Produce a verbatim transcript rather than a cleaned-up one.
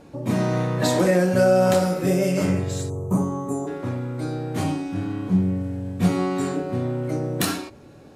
That's where love is.